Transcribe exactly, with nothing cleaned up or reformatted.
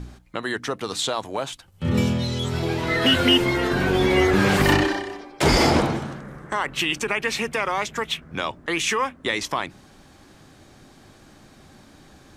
Remember your trip to the Southwest? Beep, beep. Oh, geez, did I just hit that ostrich? No. Are you sure? Yeah, he's fine.